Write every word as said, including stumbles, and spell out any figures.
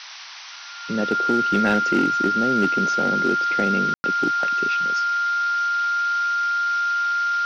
Medical humanities is mainly concerned with training medical practitioners.